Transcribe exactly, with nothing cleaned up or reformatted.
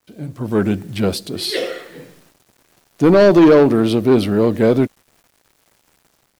and perverted justice. Then all the elders of Israel gathered